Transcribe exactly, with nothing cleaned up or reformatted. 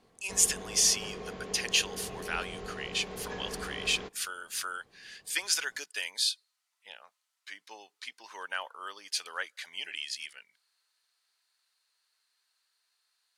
instantly see the potential for value creation, for wealth creation, for for things that are good things. You know, people people who are now early to the right communities even